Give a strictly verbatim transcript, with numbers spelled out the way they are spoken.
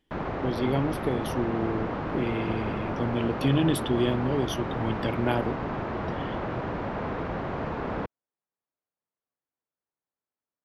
pues digamos que de su, eh, donde lo tienen estudiando, de su como internado.